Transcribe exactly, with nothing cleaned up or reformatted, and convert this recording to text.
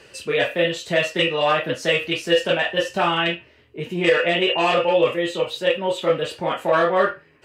We have finished testing the life and safety system at this time. If you hear any audible or visual signals from this point forward,